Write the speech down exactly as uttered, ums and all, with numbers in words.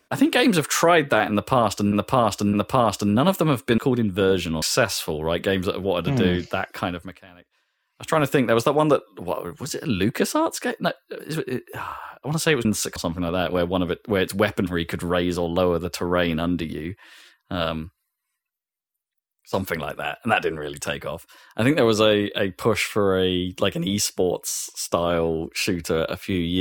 I think games have tried that in the past and in the past and in the past, and none of them have been called inversion or successful, right? Games that have wanted to mm. do that kind of mechanic. I was trying to think. There was that one that, what was it, a LucasArts game? No, it, it, I want to say it was in six or something like that, where one of it, where its weaponry could raise or lower the terrain under you. Um, something like that. And that didn't really take off. I think there was a, a push for a like an esports style shooter a few years